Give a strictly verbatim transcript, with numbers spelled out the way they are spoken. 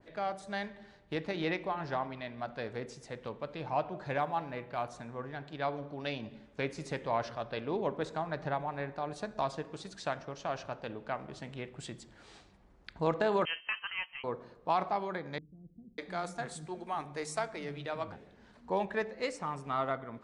Ներկայացնեն, եթե երեկոյան ժամին են մտել վեցից հետո, պետք է հատուկ հրաման ներկայացնեն, որ իրանք իրավունք ունեին վեցից հետո աշխատելու, որպես կանոն այդ հրամանները տալիս են տասներկուսից քսանչորսը աշխատելու կամ ասենք երկուսից, որտեղ որ որ պարտավոր են ներկայացնել ստուգման տեսակը եւ իրավական կոնկրետ այս հանձնարարագրում